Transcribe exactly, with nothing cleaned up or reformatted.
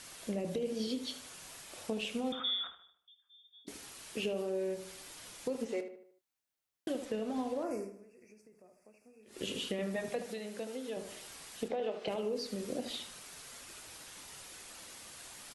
La Belgique, franchement, genre, euh, ouais, vous savez, genre, c'est vraiment un roi et moi, je, je sais pas, franchement, je, je, je sais même pas te donner une connerie, genre, je sais pas, genre Carlos, mais ouais.